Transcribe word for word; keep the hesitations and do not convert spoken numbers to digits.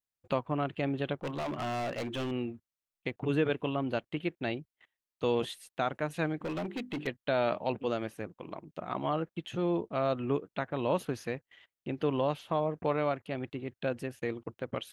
তখন আর কি আমি যেটা করলাম, আহ, একজনকে খুঁজে বের করলাম যার টিকিট নাই। তো স- তার কাছে আমি করলাম কি টিকিটটা অল্প দামে সেল করলাম। তো আমার কিছু আহ, লো- টাকা লস হয়েছে, কিন্তু লস হওয়ার পরেও আর কি আমি টিকিটটা যে সেল করতে পারছি